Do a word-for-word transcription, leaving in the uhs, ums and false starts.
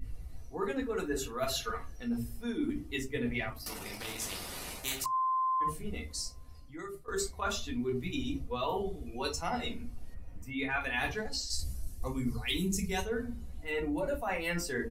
We're gonna go to this restaurant, and the food is gonna be absolutely amazing. It's in Phoenix. Your first question would be, well, what time? Do you have an address? Are we riding together? And what if I answered,